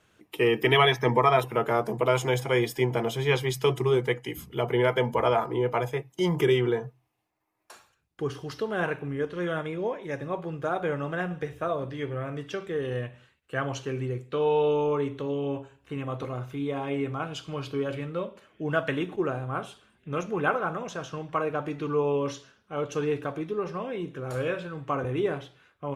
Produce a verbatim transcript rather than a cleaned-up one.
que tiene varias temporadas, pero cada temporada es una historia distinta. No sé si has visto True Detective, la primera temporada. A mí me parece increíble. Pues justo me la recomendó otro día un amigo y la tengo apuntada, pero no me la he empezado, tío. Pero me han dicho que, que, vamos, que el director y todo, cinematografía y demás, es como si estuvieras viendo una película, además. No es muy larga, ¿no? O sea, son un par de capítulos, ocho o diez capítulos, ¿no? Y te la ves en un par de días.